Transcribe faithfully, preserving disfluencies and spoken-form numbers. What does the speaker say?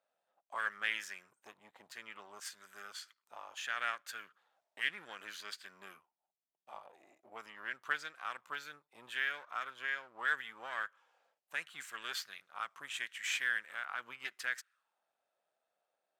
are amazing that you continue to listen to this. Uh, shout out to anyone who's listening new. Uh, whether you're in prison, out of prison, in jail, out of jail, wherever you are, thank you for listening. I appreciate you sharing. I, I, we get texts